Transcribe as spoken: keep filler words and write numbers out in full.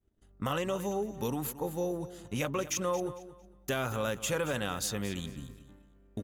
Malinovou, borůvkovou, jablečnou, tahle červená se mi líbí.